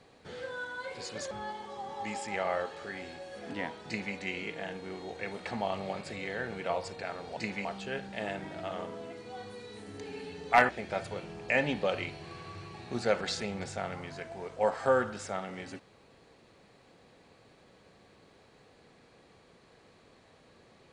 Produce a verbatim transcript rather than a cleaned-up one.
This was V C R pre yeah. D V D, and we would, it would come on once a year, and we'd all sit down and watch, D V D, watch it. And um, I think that's what anybody who's ever seen The Sound of Music would, or heard The Sound of Music.